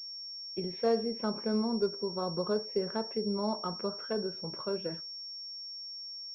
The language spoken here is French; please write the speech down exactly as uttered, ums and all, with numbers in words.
Il s'agit simplement de pouvoir brosser rapidement un portrait de son projet.